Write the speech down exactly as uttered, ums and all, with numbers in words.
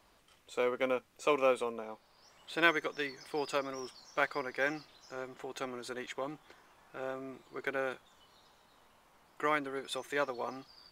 So we're going to solder those on now. So now we've got the four terminals back on again, um, four terminals in each one. Um, we're going to grind the roots off the other one